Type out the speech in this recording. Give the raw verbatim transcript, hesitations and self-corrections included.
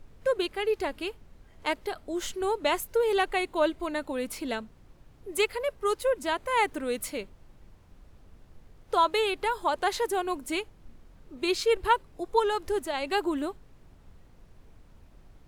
ছোট্ট বেকারিটাকে একটা উষ্ণ, ব্যস্ত এলাকায় কল্পনা করেছিলাম যেখানে প্রচুর যাতায়াত রয়েছে, তবে এটা হতাশাজনক যে বেশিরভাগ উপলব্ধ জায়গাগুলো